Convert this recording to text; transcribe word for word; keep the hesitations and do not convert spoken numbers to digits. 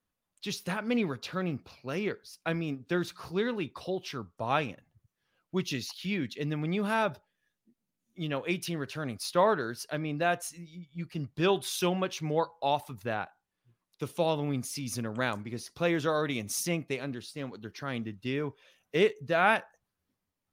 just that many returning players. I mean, there's clearly culture buy-in, which is huge. And then when you have, you know, eighteen returning starters, I mean, that's, you can build so much more off of that the following season around, because players are already in sync. They understand what they're trying to do. It, that